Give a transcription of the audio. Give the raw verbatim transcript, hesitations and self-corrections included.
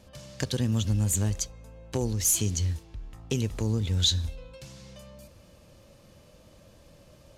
который можно назвать полусидя или полулежа.